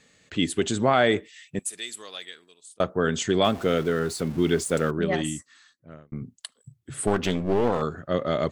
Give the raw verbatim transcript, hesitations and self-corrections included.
piece, which is why in today's world, I get a little stuck where in Sri Lanka, there are some Buddhists that are really yes. um, forging war uh,